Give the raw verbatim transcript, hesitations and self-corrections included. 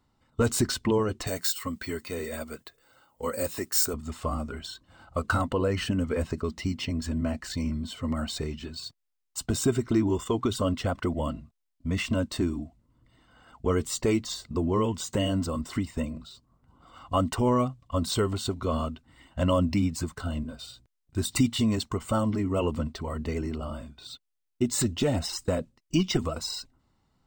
Let's explore a text from Pirkei Avot, or Ethics of the Fathers, a compilation of ethical teachings and maxims from our sages. Specifically, we'll focus on Chapter one, Mishnah two, where it states the world stands on three things: on Torah, on service of God, and on deeds of kindness. This teaching is profoundly relevant to our daily lives. It suggests that each of us